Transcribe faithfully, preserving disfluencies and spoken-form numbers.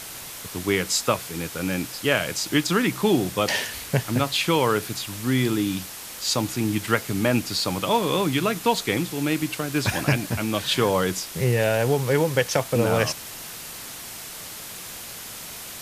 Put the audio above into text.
with the weird stuff in it. And then, yeah, it's it's really cool, but I'm not sure if it's really something you'd recommend to someone. Oh, oh, you like DOS games? Well, maybe try this one. I'm, I'm not sure. It's yeah, it wouldn't, it wouldn't be top of the no. list.